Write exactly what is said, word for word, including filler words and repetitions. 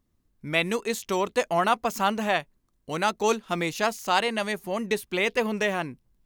ਮੈਨੂੰ ਇਸ ਸਟੋਰ 'ਤੇ ਆਉਣਾ ਪਸੰਦ ਹੈ। ਉਹਨਾਂ ਕੋਲ ਹਮੇਸ਼ਾ ਸਾਰੇ ਨਵੇਂ ਫੋਨ ਡਿਸਪਲੇ 'ਤੇ ਹੁੰਦੇ ਹਨ।